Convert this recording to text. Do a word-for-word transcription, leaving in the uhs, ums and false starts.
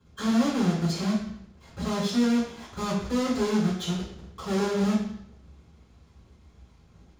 I'm not an arbiter, but I hear our poor dear Richard calling me.